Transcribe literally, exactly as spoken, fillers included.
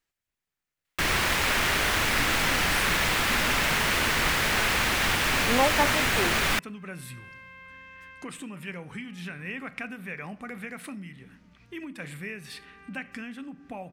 Nunca assisti. No Brasil. Costuma vir ao Rio de Janeiro a cada verão para ver a família. E muitas vezes dá canja no palco.